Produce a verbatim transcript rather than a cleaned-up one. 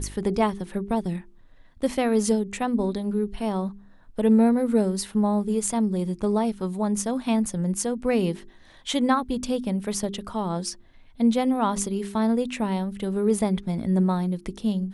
for the death of her brother. The fair Isolde trembled and grew pale, but a murmur rose from all the assembly that the life of one so handsome and so brave should not be taken for such a cause, and generosity finally triumphed over resentment in the mind of the king.